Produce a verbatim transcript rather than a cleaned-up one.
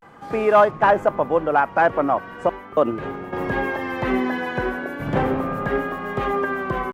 ពីររយเก้าสิบchínដុល្លារតែប៉ុណ្ណោះសុខទុន